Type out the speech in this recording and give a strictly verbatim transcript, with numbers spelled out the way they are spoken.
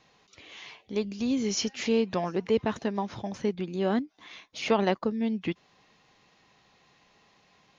L'église est située dans le département français de l'Yonne, sur la commune de